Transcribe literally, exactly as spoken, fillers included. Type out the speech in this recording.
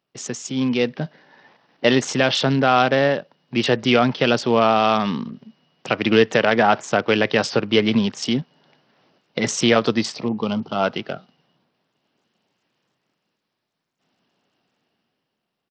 questa Singed, e si lascia andare, dice addio anche alla sua, tra virgolette, ragazza, quella che assorbì agli inizi, e si autodistruggono in pratica.